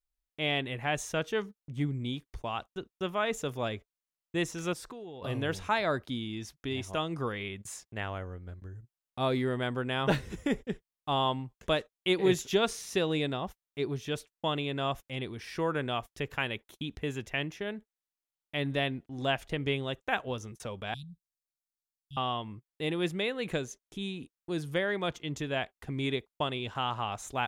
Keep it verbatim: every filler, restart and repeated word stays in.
And it has such a unique plot th- device of like, this is a school and oh. there's hierarchies based now, on grades. Now I remember. Oh, you remember now? um, but it was it's... just silly enough. It was just funny enough, and it was short enough to kind of keep his attention, and then left him being like, that wasn't so bad. Um, and it was mainly because he was very much into that comedic, funny, haha, slapstick